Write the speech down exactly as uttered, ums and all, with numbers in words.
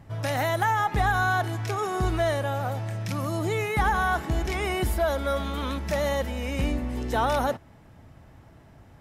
पहला प्यार तू मेरा, तू ही आखिरी सनम, तेरी चाहत